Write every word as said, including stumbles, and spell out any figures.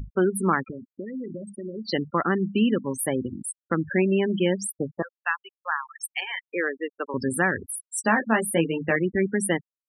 Foods Market. We're your destination for unbeatable savings, from premium gifts to self-stopping flowers and irresistible desserts. Start by saving thirty-three percent